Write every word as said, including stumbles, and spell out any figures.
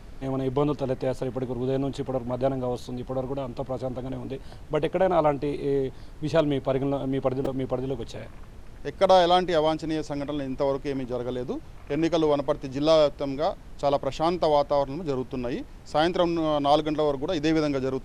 ఏమైనా ఇబ్బందులు తలెత్తే సార్ ఇప్పటికి ఉదయం నుంచి ఇప్పటివరకు మధ్యాహ్నంగా వస్తుంది, ఇప్పటివరకు కూడా అంత ప్రశాంతంగానే ఉంది. బట్ ఎక్కడైనా అలాంటి విషయాలు మీ పరిధిలో మీ పరిధిలో మీ పరిధిలోకి వచ్చాయి? ఎక్కడ ఎలాంటి అవాంఛనీయ సంఘటనలు ఇంతవరకు ఏమీ జరగలేదు. ఎన్నికలు వనపర్తి జిల్లా వ్యాప్తంగా చాలా ప్రశాంత వాతావరణం జరుగుతున్నాయి. సాయంత్రం నాలుగు గంటల వరకు కూడా ఇదే విధంగా జరుగుతుంది.